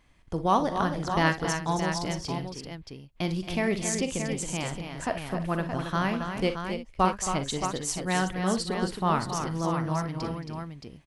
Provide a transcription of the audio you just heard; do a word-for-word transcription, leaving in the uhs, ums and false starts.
The wallet on his back was almost empty, and he carried a stick in his hand, cut from one of the high, thick box hedges that surround most of the farms in Lower Normandy.